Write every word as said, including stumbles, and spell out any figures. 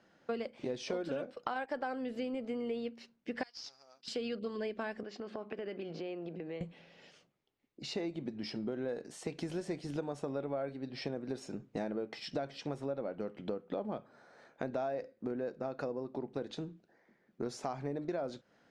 Böyle Ya şöyle, oturup arkadan müziğini dinleyip birkaç Aha. şey yudumlayıp arkadaşına sohbet edebileceğin gibi mi? şey gibi düşün. Böyle sekizli sekizli masaları var gibi düşünebilirsin. Yani böyle küçük, daha küçük masaları var, dörtlü dörtlü, ama hani daha böyle daha kalabalık gruplar için böyle sahnenin birazcık